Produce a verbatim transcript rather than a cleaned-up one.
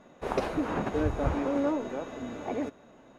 I don't know. I just